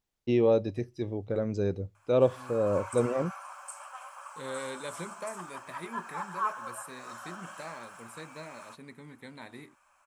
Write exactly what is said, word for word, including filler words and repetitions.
ايوه ديتكتيف وكلام زي ده، تعرف آه، افلام يعني. آه، الافلام بتاع التحقيق والكلام ده لا، بس الفيلم بتاع باراسايت ده عشان نكمل كلامنا عليه.